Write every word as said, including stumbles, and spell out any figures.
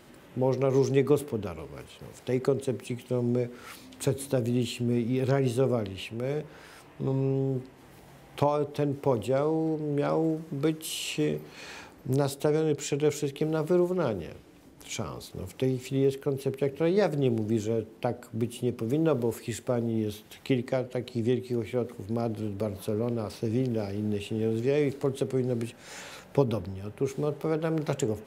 można różnie gospodarować. No, w tej koncepcji, którą my przedstawiliśmy i realizowaliśmy, to ten podział miał być nastawiony przede wszystkim na wyrównanie szans. No, w tej chwili jest koncepcja, która jawnie mówi, że tak być nie powinno, bo w Hiszpanii jest kilka takich wielkich ośrodków, Madryt, Barcelona, Sewilla, inne się nie rozwijają i w Polsce powinno być podobnie. Otóż my odpowiadamy, dlaczego w